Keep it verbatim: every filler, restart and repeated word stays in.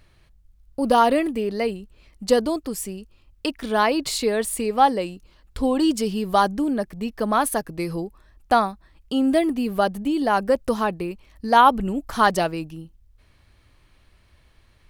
ਉਦਾਹਰਣ ਦੇ ਲਈ, ਜਦੋਂ ਤੁਸੀਂ ਇੱਕ ਰਾਈਡ ਸ਼ੇਅਰ ਸੇਵਾ ਲਈ ਥੋੜ੍ਹੀ ਜਿਹੀ ਵਾਧੂ ਨਕਦੀ ਕਮਾ ਸਕਦੇ ਹੋ, ਤਾਂ ਈਂਧਣ ਦੀ ਵਧਦੀ ਲਾਗਤ ਤੁਹਾਡੇ ਲਾਭ ਨੂੰ ਖਾ ਜਾਵੇਗੀ।